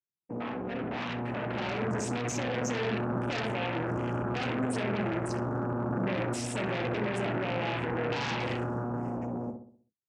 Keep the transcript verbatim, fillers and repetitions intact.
Okay, just make sure to careful. Buttons are going to so that it doesn't roll off of your back.